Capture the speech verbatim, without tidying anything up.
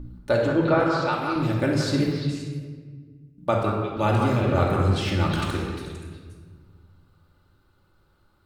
تجربہٕ کار سامعیٖن ہٮ۪کن صرف پتہٕ واریاہ راگن ہٕنٛز شناخت کٔرِتھ۔